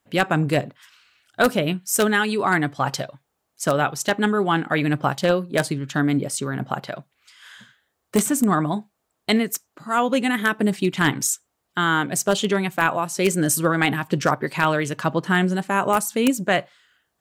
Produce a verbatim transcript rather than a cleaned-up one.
Yep, I'm good. Okay, so now you are in a plateau. So that was step number one. Are you in a plateau? Yes, we've determined, yes, you are in a plateau. This is normal, and it's probably going to happen a few times, um, especially during a fat loss phase. And this is where we might have to drop your calories a couple times in a fat loss phase. But